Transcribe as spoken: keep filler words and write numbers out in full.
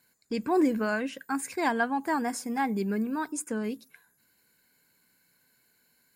Les ponts des Vosges, inscrits à l'Inventaire national des monuments historiques,